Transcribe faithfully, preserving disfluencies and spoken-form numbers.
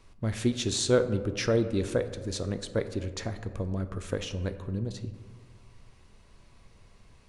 My features certainly betrayed the effect of this unexpected attack upon my professional equanimity.